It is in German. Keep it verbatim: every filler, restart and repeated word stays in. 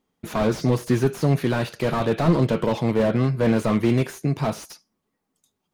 Falls muss die Sitzung vielleicht gerade dann unterbrochen werden, wenn es am wenigsten passt.